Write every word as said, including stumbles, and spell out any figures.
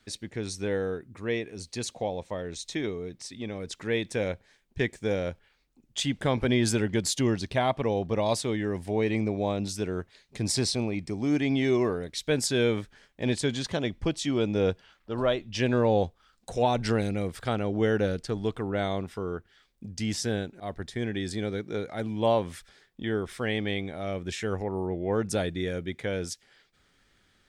It's because they're great as disqualifiers too. It's, you know, it's great to pick the cheap companies that are good stewards of capital, but also you're avoiding the ones that are consistently diluting you or expensive. And it, so it just kind of puts you in the, the right general quadrant of kind of where to, to look around for decent opportunities. You know, the, the, I love your framing of the shareholder rewards idea, because